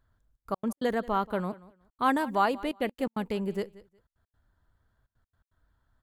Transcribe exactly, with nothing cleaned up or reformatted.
கவுன்சிலரை பார்க்கணும், ஆனா வாய்ப்பே கிடைக்க மாட்டேங்குது.